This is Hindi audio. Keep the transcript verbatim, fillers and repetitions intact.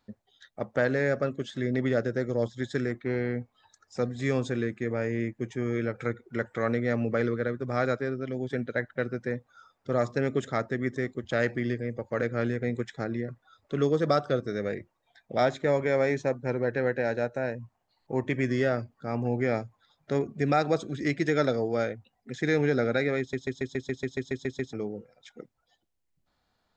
अब पहले अपन कुछ लेने भी जाते थे, ग्रोसरी से लेके सब्जियों से लेके भाई कुछ इलेक्ट्रिक इलेक्ट्रॉनिक या मोबाइल वगैरह भी, तो बाहर जाते थे तो लोगों से इंटरेक्ट करते थे। तो रास्ते में कुछ खाते भी थे, कुछ चाय पी ली, कहीं पकौड़े खा लिए, कहीं कुछ खा लिया, तो लोगों से बात करते थे भाई। अब आज क्या हो गया भाई, सब घर बैठे बैठे आ जाता है, ओटीपी दिया, काम हो गया। तो दिमाग बस उस एक ही जगह लगा हुआ है। इसीलिए मुझे लग रहा है कि भाई लोग हैं आजकल।